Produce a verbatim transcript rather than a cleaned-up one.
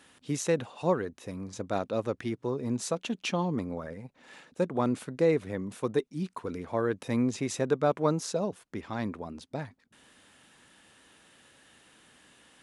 He said horrid things about other people in such a charming way that one forgave him for the equally horrid things he said about oneself behind one's back.